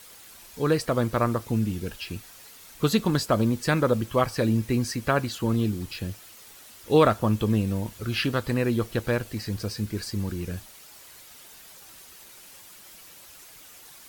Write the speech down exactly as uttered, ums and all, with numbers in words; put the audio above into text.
O lei stava imparando a conviverci, così come stava iniziando ad abituarsi all'intensità di suoni e luce. Ora, quantomeno, riusciva a tenere gli occhi aperti senza sentirsi morire.